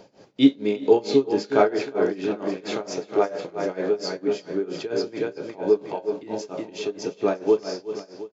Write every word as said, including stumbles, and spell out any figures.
It may also discourage provision of extra supply from drivers, which will just make the problem of insufficient supply worse.